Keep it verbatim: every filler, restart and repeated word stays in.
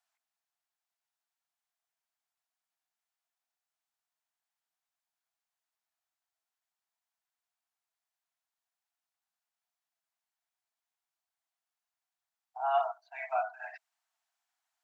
हाँ, सही बात है।